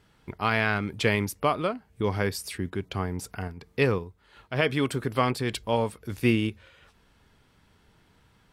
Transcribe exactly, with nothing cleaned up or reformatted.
I am James Butler, your host through Good Times and Ill. I hope you all took advantage of the